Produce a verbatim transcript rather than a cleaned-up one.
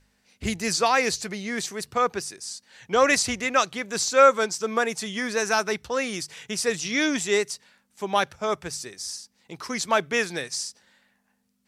He desires to be used for his purposes. Notice he did not give the servants the money to use as, as they please. He says, use it for my purposes. Increase my business.